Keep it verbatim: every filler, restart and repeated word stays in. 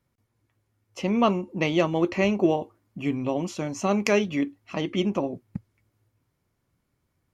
請問你有無聽過元朗上山雞穴喺邊度